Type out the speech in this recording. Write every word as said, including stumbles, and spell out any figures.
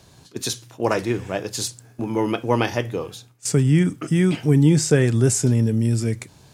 it's just what I do, right? It's just where my, where my head goes. So you, you, when you say listening to music,